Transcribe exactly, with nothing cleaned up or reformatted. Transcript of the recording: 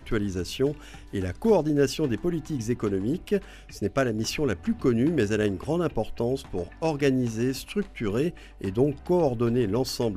l'actualisation et la coordination des politiques économiques. Ce n'est pas la mission la plus connue, mais elle a une grande importance pour organiser, structurer et donc coordonner l'ensemble